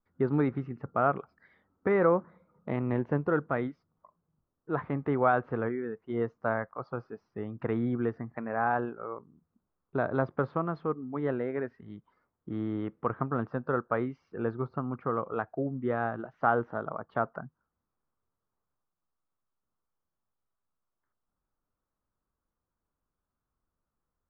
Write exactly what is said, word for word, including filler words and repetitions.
y es muy difícil separarlas. Pero en el centro del país la gente igual se la vive de fiesta, cosas este, increíbles en general. o- la- las personas son muy alegres y, y, por ejemplo, en el centro del país les gustan mucho lo- la cumbia, la salsa, la bachata.